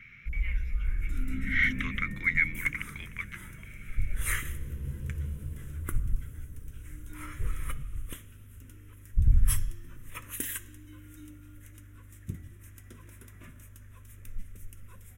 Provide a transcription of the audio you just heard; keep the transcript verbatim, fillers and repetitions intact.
Что такое мордохобот?